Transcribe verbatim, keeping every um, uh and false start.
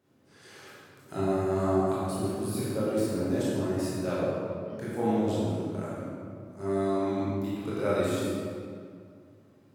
А, ако сме в позицията, която искаме нещо, но не се дава, какво можем да направим? А, и тук трябва да изчистим.